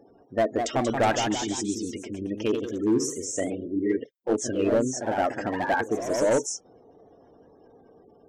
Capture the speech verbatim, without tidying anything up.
that the Tamagotchi she's using to communicate with Luz is saying weird ultimatums about coming back with results.